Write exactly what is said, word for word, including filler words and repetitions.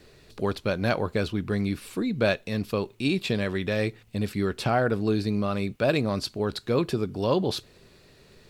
Sportsbet Network, as we bring you free bet info each and every day. And if you are tired of losing money betting on sports, go to the Global